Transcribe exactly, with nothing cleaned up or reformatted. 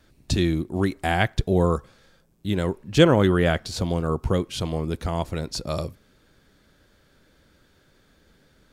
to react or, you know, generally react to someone or approach someone with the confidence of,